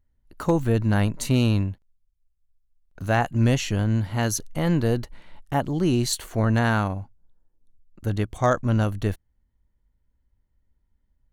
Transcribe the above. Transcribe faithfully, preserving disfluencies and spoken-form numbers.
COVID nineteen. That mission has ended, at least for now. The Department of Defense